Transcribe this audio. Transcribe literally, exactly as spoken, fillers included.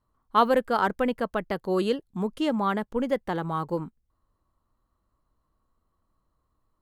அவருக்கு அர்ப்பணிக்கப்பட்ட கோயில் முக்கியமான புனிதத் தலமாகும்.